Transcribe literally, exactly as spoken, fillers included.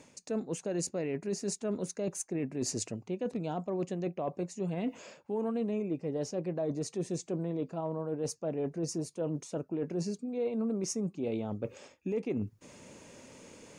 System, उसका respiratory system, उसका excretory system. ठीक है, तो यहाँ पर वो चंद एक टॉपिक्स जो हैं वो उन्होंने नहीं लिखे, जैसा कि डाइजेस्टिव सिस्टम नहीं लिखा उन्होंने, रेस्पिरेटरी सिस्टम, सर्कुलेटरी सिस्टम, ये इन्होंने मिसिंग किया यहाँ पे। लेकिन